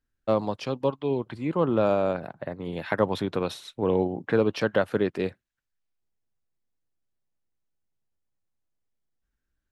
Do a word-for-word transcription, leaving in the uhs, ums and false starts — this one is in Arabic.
آه، ماتشات برضو كتير ولا يعني حاجة بسيطة بس؟ ولو كده بتشجع فرقة ايه؟